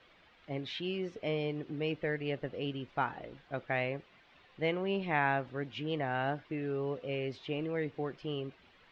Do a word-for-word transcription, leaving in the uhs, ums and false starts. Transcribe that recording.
and she's in May thirtieth of eighty-five, okay? Then we have Regina, who is January fourteenth